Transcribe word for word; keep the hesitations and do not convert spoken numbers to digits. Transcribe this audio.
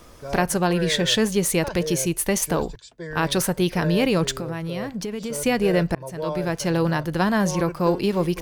Pracovali vyše šesťdesiatpäť tisíc testov. A čo sa týka miery očkovania, deväťdesiatjeden percent obyvateľov nad dvanásť rokov je vo